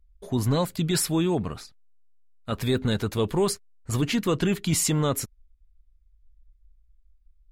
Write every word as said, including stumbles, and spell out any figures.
узнал в тебе свой образ? Ответ на этот вопрос звучит в отрывке из семнадцатого